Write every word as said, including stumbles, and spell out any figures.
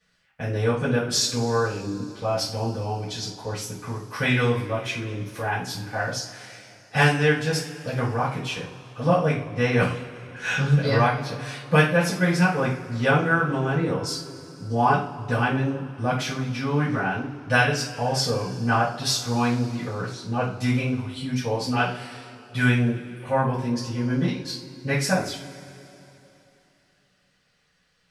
And they opened up a store in Place Vendôme, which is, of course, the cradle of luxury in France and Paris. And they're just like a rocket ship, a lot like Deo, a yeah. rocket ship. But that's a great example. Like younger millennials want diamond luxury jewelry brand that is also not destroying the earth, not digging huge holes, not doing horrible things to human beings. Makes sense.